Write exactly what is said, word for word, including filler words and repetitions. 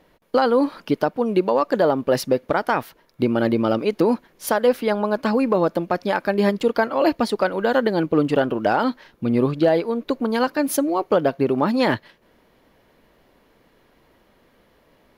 Lalu, kita pun dibawa ke dalam flashback Pratap, di mana di malam itu, Sadev yang mengetahui bahwa tempatnya akan dihancurkan oleh pasukan udara dengan peluncuran rudal, menyuruh Jai untuk menyalakan semua peledak di rumahnya.